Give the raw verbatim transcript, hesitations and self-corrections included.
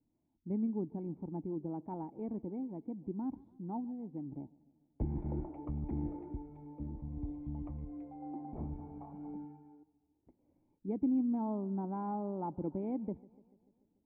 Benvinguts a l'informatiu de la Cala R T V d'aquest dimarts nou de desembre. Ja tenim el Nadal a propet.